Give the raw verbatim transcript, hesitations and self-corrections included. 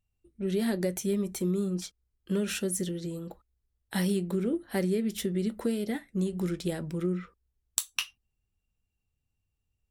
ruri ahagati y'emiti mingi n'orushozi ruraingwa. Ahaiguru hariyo ebicu birikwera n'iguru rya bururu.